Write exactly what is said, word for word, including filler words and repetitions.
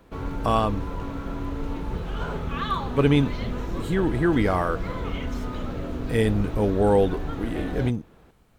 Um, but I mean, here here we are in a world. I mean,